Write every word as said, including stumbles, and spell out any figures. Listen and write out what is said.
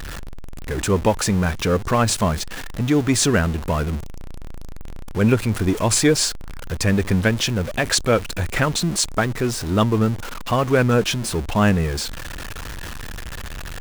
Go to a boxing match or a prize fight and you'll be surrounded by them. When looking for the osseous, attend a convention of expert accountants, bankers, lumbermen, hardware merchants or pioneers.